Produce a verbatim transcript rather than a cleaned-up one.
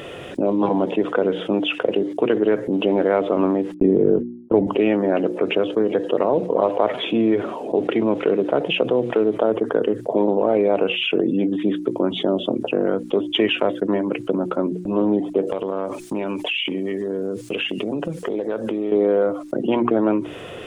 normativ care sunt și care cu regret generează anumite probleme ale procesului electoral. Asta ar fi o primă prioritate și a doua prioritate care cumva iarăși există consens între toți cei șase membri până când numiți de Parlament și președinte legat de implementarea